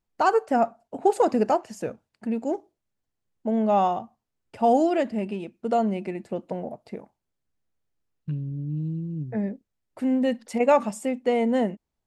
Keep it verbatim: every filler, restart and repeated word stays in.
따뜻해, 호수가 되게 따뜻했어요. 그리고 뭔가 겨울에 되게 예쁘다는 얘기를 들었던 것 같아요. 음, 네. 근데 제가 갔을 때는